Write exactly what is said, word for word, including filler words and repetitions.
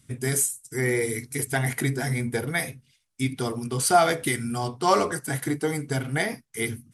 fuentes, eh, que están escritas en Internet. Y todo el mundo sabe que no todo lo que está escrito en Internet es